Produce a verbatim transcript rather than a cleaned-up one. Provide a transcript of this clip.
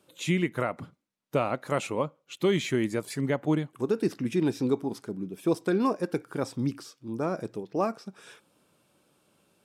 Чили-краб. Так, хорошо. Что еще едят в Сингапуре? Вот это исключительно сингапурское блюдо. Все остальное – это как раз микс. Да? Это вот лакса.